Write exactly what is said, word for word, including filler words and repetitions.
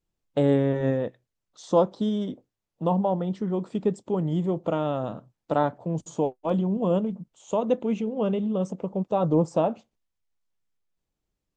É, só que normalmente o jogo fica disponível para para console um ano e só depois de um ano ele lança para computador, sabe?